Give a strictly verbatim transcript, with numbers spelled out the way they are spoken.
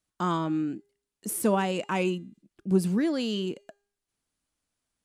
Um, so I, I was really